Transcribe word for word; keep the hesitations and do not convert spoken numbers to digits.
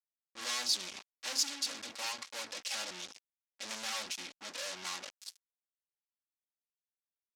Nasri, president of the Goncourt Academy, an analogy with aeronautics.